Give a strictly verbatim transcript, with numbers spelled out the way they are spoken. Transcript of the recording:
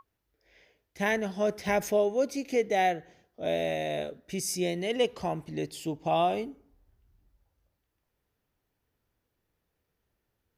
تنها تفاوتی که در پی سی ان ال کامپلت سوپاین